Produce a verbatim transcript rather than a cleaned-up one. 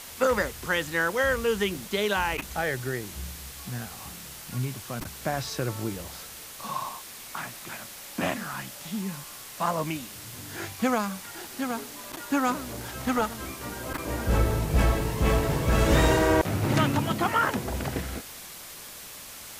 Move it, prisoner. We're losing daylight. I agree. Now, we need to find a fast set of wheels. Oh, I've got a better idea. Follow me. Hurrah! Hurrah! Hurrah! Hurrah! Come on, come on, come on!